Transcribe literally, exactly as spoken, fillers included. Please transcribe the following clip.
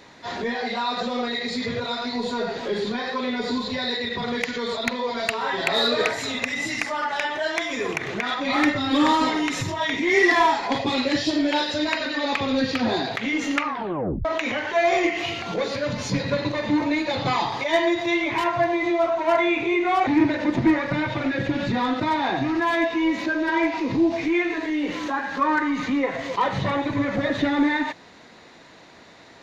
मेरा इलाज हुआ, मैंने किसी भी तरह की उस स्मैक को नहीं महसूस किया, लेकिन परमेश्वर के उस अनुभव को महसूस किया। This is what I am telling you. मैं आपको यही बता रहा हूँ, God is my healer, और परमेश्वर मेरा चंगा करने वाला परमेश्वर है। He is not only headache, वो सिर्फ सिर दर्द को दूर नहीं करता। Anything happen in your body, He knows. शरीर में कुछ भी होता है, परमेश्वर जानता है। Tonight is the night who healed me, that God is here. आज शाम को वो शाम है